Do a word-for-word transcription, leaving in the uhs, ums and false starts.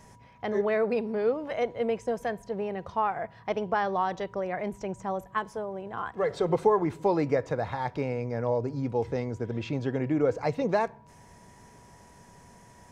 and where we move, it, it makes no sense to be in a car. I think biologically, our instincts tell us absolutely not. Right, so before we fully get to the hacking and all the evil things that the machines are going to do to us, I think that